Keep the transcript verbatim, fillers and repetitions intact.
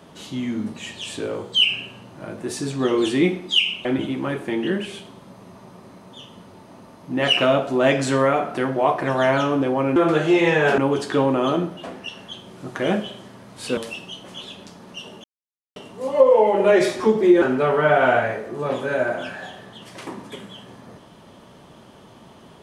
huge. So uh, this is Rosie. I'm trying to eat my fingers. Neck up, legs are up, they're walking around, they want to know the hand, know what's going on. Okay, so. Oh, nice poopy end, all right, love that.